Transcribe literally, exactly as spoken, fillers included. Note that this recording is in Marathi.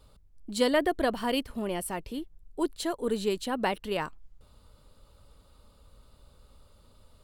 जलद प्रभारित होण्यासाठी उच्च ऊर्जेच्या बॅटऱ्या.